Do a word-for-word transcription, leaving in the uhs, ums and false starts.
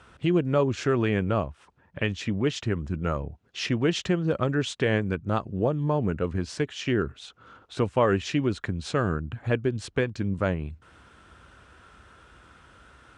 He would know surely enough, and she wished him to know. She wished him to understand that not one moment of his six years, so far as she was concerned, had been spent in vain.